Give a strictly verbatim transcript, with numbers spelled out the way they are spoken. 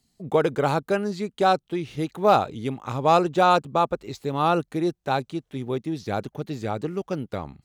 گۄڈٕ گراہکن زِ کیٛاہ تُہۍ ہیٚکوا یِم حوالہٕ جات باپتھ استعمال کٔرِتھ تاکہِ تُہۍ وٲتِو زِیٛادٕ کھۄتہٕ زِیٛادٕ لوٗکَن تام۔